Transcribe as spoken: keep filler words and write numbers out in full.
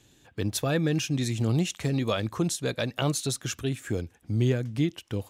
Wenn zwei Menschen, die sich noch nicht kennen, über ein Kunstwerk ein ernstes Gespräch führen, mehr geht doch